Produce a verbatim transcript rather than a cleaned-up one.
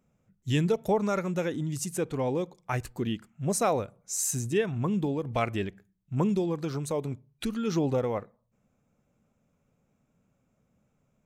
Енді қор нарығындағы инвестиция туралы айтып көрейік. Мысалы, сізде мың доллар бар делік. мың долларды жұмсаудың түрлі жолдары бар.